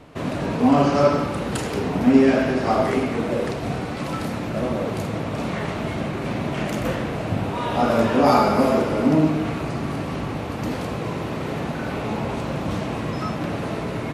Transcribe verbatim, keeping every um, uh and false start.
اثناشر سبعمية وتسعة وأربعين هذا الاتباع على ضوابط القانون